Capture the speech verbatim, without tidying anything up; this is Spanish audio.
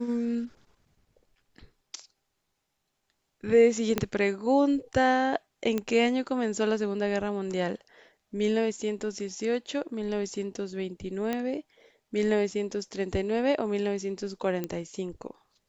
Mm, De siguiente pregunta. ¿En qué año comenzó la Segunda Guerra Mundial? ¿mil novecientos dieciocho, mil novecientos veintinueve, mil novecientos treinta y nueve o mil novecientos cuarenta y cinco?